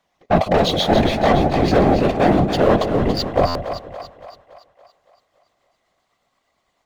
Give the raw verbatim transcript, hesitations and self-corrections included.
Entre ce sont les finalités des affaires qui retrouvent l'espoir.